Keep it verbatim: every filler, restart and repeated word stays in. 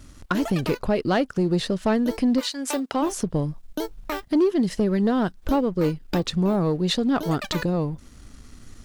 I think it quite likely we shall find the conditions impossible. And even if they were not, probably by tomorrow we shall not want to go.